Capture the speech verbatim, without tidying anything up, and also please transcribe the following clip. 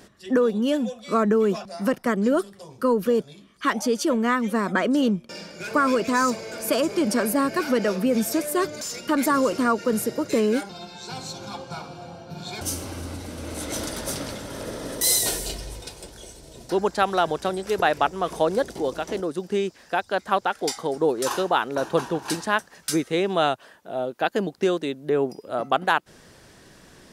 đồi nghiêng, gò đồi, vật cản nước, cầu vệt, hạn chế chiều ngang và bãi mìn. Qua hội thao sẽ tuyển chọn ra các vận động viên xuất sắc tham gia hội thao quân sự quốc tế. Vô một trăm là một trong những cái bài bắn mà khó nhất của các cái nội dung thi. Các thao tác của khẩu đội cơ bản là thuần thục chính xác. Vì thế mà uh, các cái mục tiêu thì đều uh, bắn đạt.